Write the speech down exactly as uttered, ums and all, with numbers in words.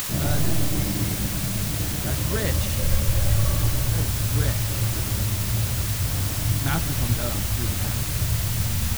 Uh, that's rich. That's rich. Mouse is on down too, man.